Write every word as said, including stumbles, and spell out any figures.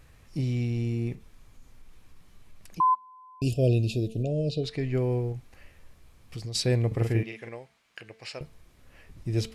Y, y dijo al inicio de que no, sabes que yo, pues no sé, no preferiría que no, que no pasara. Y después